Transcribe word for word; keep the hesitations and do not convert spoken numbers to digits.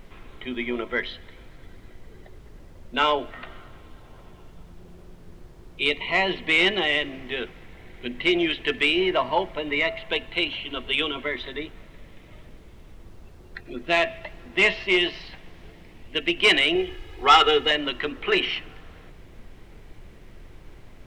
to the university. Now, it has been and uh, continues to be the hope and the expectation of the university that this is the beginning rather than the completion